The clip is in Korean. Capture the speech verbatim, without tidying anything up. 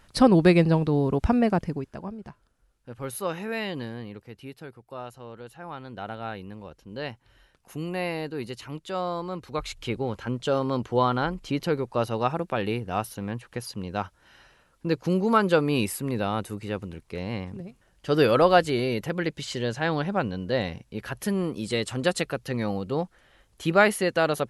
천오백 엔 정도로 판매가 되고 있다고 합니다. 네, 벌써 해외에는 이렇게 디지털 교과서를 사용하는 나라가 있는 것 같은데 국내에도 이제 장점은 부각시키고 단점은 보완한 디지털 교과서가 하루빨리 나왔으면 좋겠습니다. 근데 궁금한 점이 있습니다. 두 기자분들께. 네. 저도 여러 가지 태블릿 피시를 사용을 해봤는데 이 같은 이제 전자책 같은 경우도 디바이스에 따라서